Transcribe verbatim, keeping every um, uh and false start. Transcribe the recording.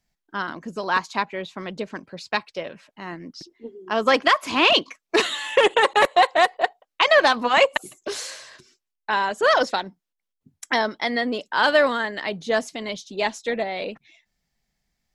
Um, because the last chapter is from a different perspective. And I was like, that's Hank. I know that voice. Uh, so that was fun. Um, and then the other one I just finished yesterday.